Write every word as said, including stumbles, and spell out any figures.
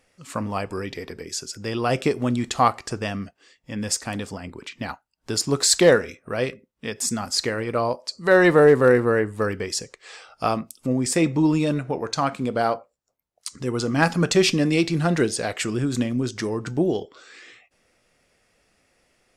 from library databases. They like it when you talk to them in this kind of language. Now, this looks scary, right? It's not scary at all. It's very, very, very, very, very basic. Um, when we say Boolean, what we're talking about, there was a mathematician in the eighteen hundreds, actually, whose name was George Boole.